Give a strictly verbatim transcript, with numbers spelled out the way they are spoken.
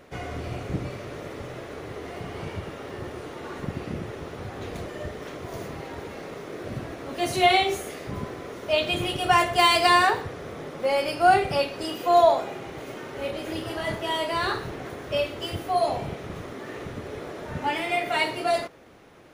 Okay students, तिरासी के बाद क्या आएगा? वेरी गुड, चौरासी। तिरासी के बाद क्या आएगा? चौरासी। एक सौ पाँच के बाद